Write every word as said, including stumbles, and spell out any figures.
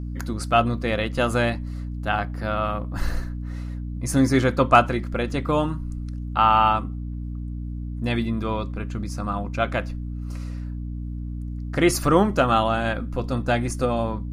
tu spadnutej reťaze, tak uh, myslím si, že to patrí k pretekom a nevidím dôvod, prečo by sa malo čakať. Chris Froome tam ale potom takisto